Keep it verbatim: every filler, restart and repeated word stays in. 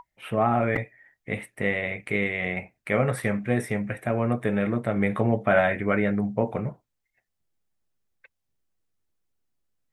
suave, este, que, que bueno, siempre, siempre está bueno tenerlo también como para ir variando un poco, ¿no?